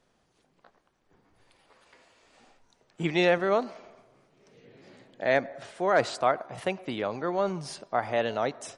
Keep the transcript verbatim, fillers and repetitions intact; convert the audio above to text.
Evening, everyone. Um, before I start, I think the younger ones are heading out